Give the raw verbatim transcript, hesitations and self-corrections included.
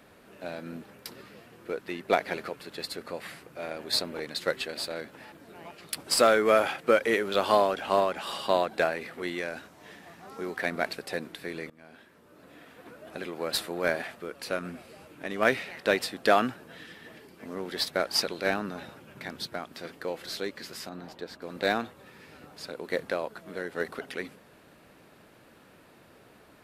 Um, but the black helicopter just took off uh, with somebody in a stretcher. So, so, uh, but it was a hard, hard, hard day. We uh, we all came back to the tent feeling uh, a little worse for wear. But um, anyway, day two done, and we're all just about to settle down. The camp's about to go off to sleep because the sun has just gone down. So it will get dark very, very quickly.